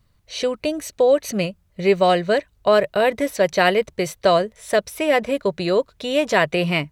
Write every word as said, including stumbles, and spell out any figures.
Shooting sports में, revolver और अर्ध स्वचालित पिस्तौल सबसे अधिक उपयोग किए जाते हैं।